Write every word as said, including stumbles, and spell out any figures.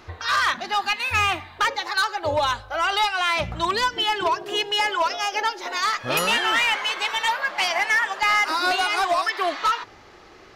ไปถูกกันได้ไงป้าจะทะเลาะกับหนูอ่ะทะเลาะเรื่องอะไรหนูเรื่องเมียหลวงทีมเมียหลวงไงก็ต้องชนะเมียน้อยอ่ะมีทีมมันน้อยก็เตะชนะเหมือนกันเมียหลวงไม่ถูกต้อง